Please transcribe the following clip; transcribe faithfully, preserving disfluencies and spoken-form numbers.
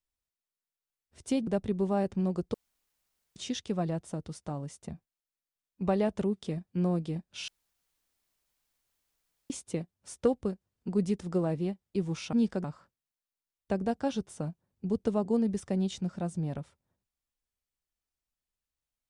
В те, когда прибывает много то, мальчишки валятся от усталости. Болят руки, ноги, шеи, стопы, гудит в голове и в ушах. Никогах. Тогда кажется, будто вагоны бесконечных размеров.